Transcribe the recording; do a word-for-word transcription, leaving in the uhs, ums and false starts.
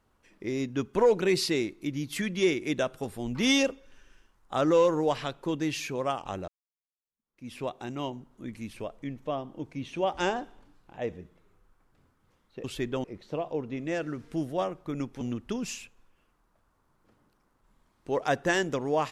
et de progresser et d'étudier et d'approfondir, alors Ruach HaKodesh sera Allah. Qu'il soit un homme, ou qu'il soit une femme, ou qu'il soit un Aved. C'est donc extraordinaire le pouvoir que nous pouvons nous tous pour atteindre Ruach